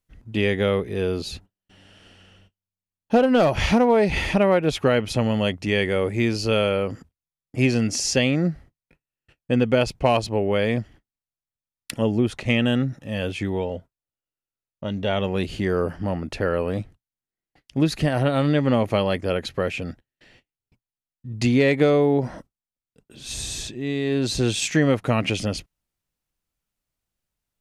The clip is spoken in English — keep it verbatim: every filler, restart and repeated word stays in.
Diego is, I don't know, how do I how do I describe someone like Diego? He's uh he's insane in the best possible way. A loose cannon, as you will undoubtedly hear momentarily. Loose cannon, I don't even know if I like that expression. Diego is a stream of consciousness